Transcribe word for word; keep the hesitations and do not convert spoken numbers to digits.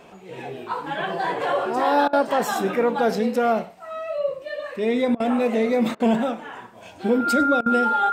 아따 시끄럽다 진짜. 되게 많네 되게 많아. 엄청 많네.